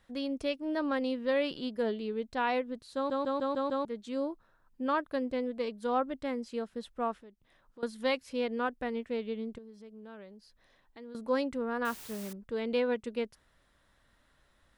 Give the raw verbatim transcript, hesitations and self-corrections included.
Din, taking the money very eagerly, retired with so the Jew, not content with the exorbitancy of his profit, was vexed he had not penetrated into his ignorance, and was going to run after him, to endeavour to get